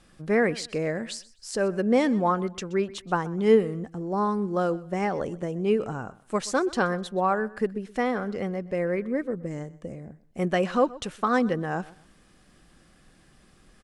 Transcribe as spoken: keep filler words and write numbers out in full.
very scarce, so the men wanted to reach by noon a long, low valley they knew of, for sometimes water could be found in a buried riverbed there, and they hoped to find enough